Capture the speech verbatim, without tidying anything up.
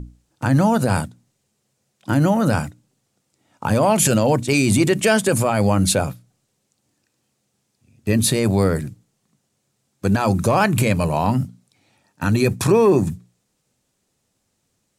I know that. I know that. I also know it's easy to justify oneself. Didn't say a word. But now God came along and he approved